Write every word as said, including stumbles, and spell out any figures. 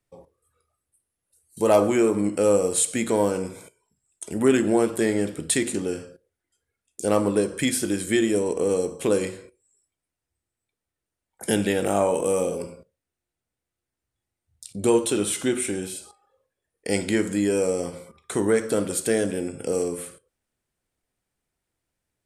But I will uh, speak on really one thing in particular, and I'm going to let a piece of this video uh, play, and then I'll uh, go to the scriptures and give the uh, correct understanding of